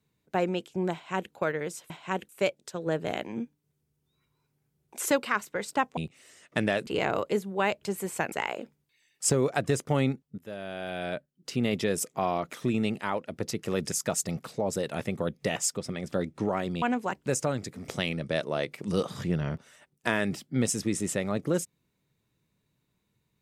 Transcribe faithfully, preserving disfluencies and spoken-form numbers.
by making the headquarters head fit to live in. So, Casper, step one and that is, what does the son say? So at this point, the teenagers are cleaning out a particularly disgusting closet, I think, or a desk or something. It's very grimy. One of like they're starting to complain a bit, like, ugh, you know. And Missus Weasley saying, like, listen,